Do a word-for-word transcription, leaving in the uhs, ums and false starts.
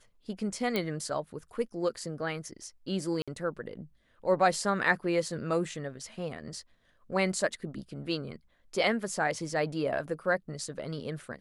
he contented himself with quick looks and glances, easily interpreted, or by some acquiescent motion of his hands, when such could be convenient, to emphasize his idea of the correctness of any inference.